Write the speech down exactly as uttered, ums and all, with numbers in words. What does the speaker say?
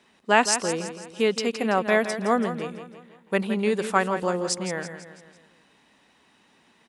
Lastly, he had taken Albert to Normandy when he knew the final blow was near.